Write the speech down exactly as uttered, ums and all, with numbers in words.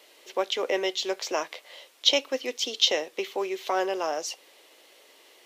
what your image looks like. Check with your teacher before you finalize.